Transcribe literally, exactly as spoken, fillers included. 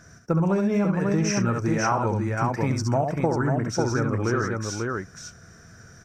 The Millennium edition of the album contains multiple remixes in the lyrics.